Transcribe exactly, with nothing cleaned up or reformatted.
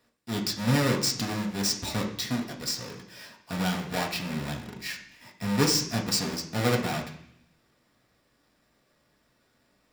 it merits doing this part two episode around watching your language. And this episode is all about